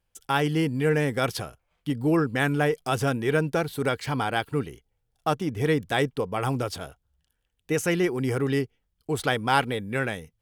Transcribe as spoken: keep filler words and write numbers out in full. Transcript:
आईले निर्णय गर्छ कि गोल्डम्यानलाई अझ निरन्तर सुरक्षामा राख्नुले अति धेरै दायित्व बढाउँदछ, त्यसैले उनीहरूले उसलाई मार्ने निर्णय